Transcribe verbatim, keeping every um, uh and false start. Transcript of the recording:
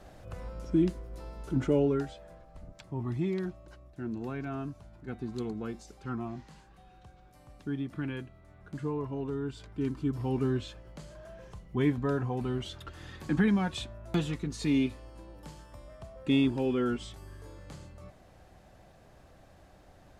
See? Controllers. Over here, turn the light on. I got these little lights that turn on. three D printed controller holders, GameCube holders, Wavebird holders, and pretty much, as you can see, game holders,